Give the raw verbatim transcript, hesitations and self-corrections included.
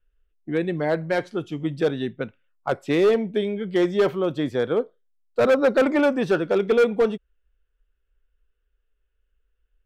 ఇవన్నీ మ్యాడ్ మ్యాక్స్లో చూపించారు చెప్పాను. ఆ సేమ్ థింగ్ కేజీఎఫ్లో చేశారు. తర్వాత కల్కిలో తీశాడు. కల్కిలో ఇంకొంచెం